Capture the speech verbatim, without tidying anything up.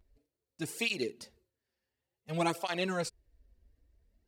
defeated. And what I find interesting